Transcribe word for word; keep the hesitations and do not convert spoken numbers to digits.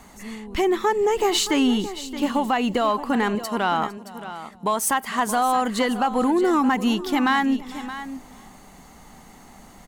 پنهان نگشته ای که هویدا کنم تو را، با صد هزار جلوه برون آمدی که من